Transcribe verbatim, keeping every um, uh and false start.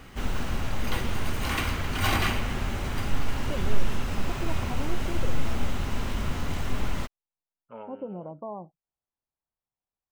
ならば、